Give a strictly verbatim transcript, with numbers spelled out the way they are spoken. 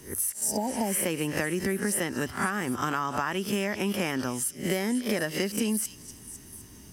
Saving thirty-three percent with Prime on all body care and candles. Then get a fifteen